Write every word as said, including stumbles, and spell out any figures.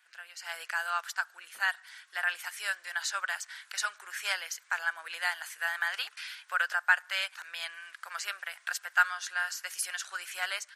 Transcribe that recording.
Se ha dedicado a obstaculizar la realización de unas obras que son cruciales para la movilidad en la ciudad de Madrid. Por otra parte, también, como siempre, respetamos las decisiones judiciales.